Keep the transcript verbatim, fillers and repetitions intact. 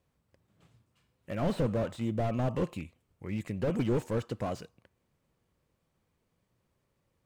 And also brought to you by MyBookie, where you can double your first deposit.